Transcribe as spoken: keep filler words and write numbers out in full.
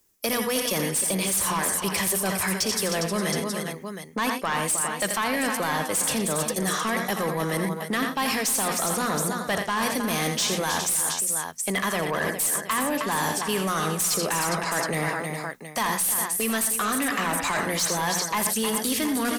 It awakens in his heart because of a particular woman. Likewise, the fire of love is kindled in the heart of a woman, not by herself alone, but by the man she loves. In other words, our love belongs to our partner. Thus, we must honor our partner's love as being even more